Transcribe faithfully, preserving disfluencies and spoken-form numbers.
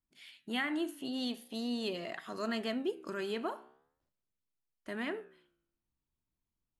يعني في في حضانة جنبي قريبة. تمام.